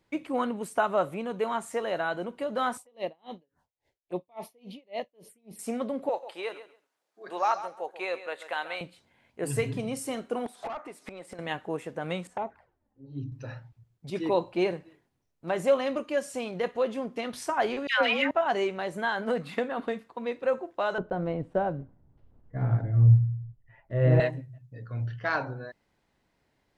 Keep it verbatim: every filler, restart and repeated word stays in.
Vi que o ônibus estava vindo, eu dei uma acelerada. No que eu dei uma acelerada, eu passei direto assim, em cima de um coqueiro. Do lado de um coqueiro, praticamente. Eu sei que nisso entrou uns quatro espinhos assim na minha coxa também, sabe? Eita. De que... coqueiro. Mas eu lembro que assim, depois de um tempo saiu e aí eu parei. Mas na, no dia minha mãe ficou meio preocupada também, sabe? Caramba. É, é. é complicado, né?